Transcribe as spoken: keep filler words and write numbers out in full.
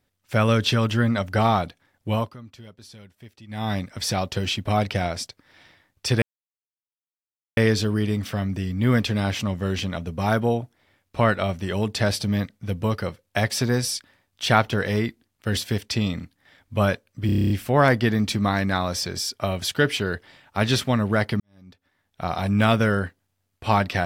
Fellow children of God, welcome to episode fifty-nine of Saltoshi Podcast. Today is a reading from the New International Version of the Bible, part of the Old Testament, the book of Exodus, chapter eight, verse fifteen. But before I get into my analysis of Scripture, I just want to recommend uh, another podcast